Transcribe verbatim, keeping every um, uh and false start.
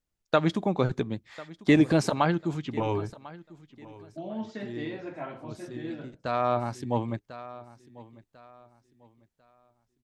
Talvez tu concorde também. Que ele cansa mais do que o futebol, velho. Com certeza, cara, com Você certeza. que tá se movimentando, se movimentar, se movimentar.